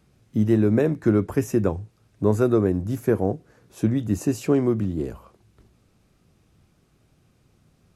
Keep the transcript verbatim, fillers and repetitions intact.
Il est le même que le précédent, dans un domaine différent, celui des cessions immobilières.